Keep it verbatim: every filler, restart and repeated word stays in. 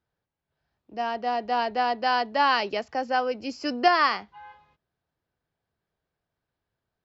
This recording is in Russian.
Да, да, да, да, да, да, я сказал, иди сюда.